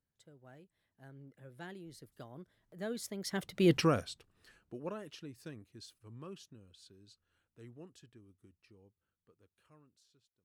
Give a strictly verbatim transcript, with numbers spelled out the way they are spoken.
away. Um, her values have gone. Those things have to be addressed. But what I actually think is for most nurses, they want to do a good job, but the current system...